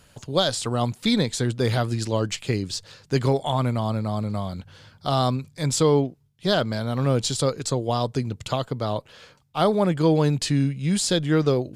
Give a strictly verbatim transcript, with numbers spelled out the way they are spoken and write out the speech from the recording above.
West around Phoenix, they have these large caves that go on and on and on and on. Um, and so, yeah, man, I don't know. It's just a, it's a wild thing to talk about. I want to go into, you said you're the